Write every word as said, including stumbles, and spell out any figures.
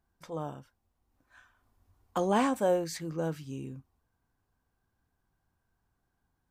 love. Allow those who love you